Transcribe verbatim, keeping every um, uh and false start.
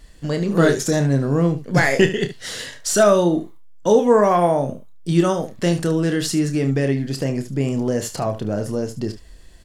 money, right? Standing in the room, right? So overall, you don't think the literacy is getting better. You just think it's being less talked about. It's less dis-